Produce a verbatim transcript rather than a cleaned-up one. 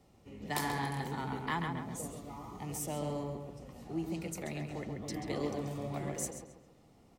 than uh, animals. And so we think it's very important to build a memorial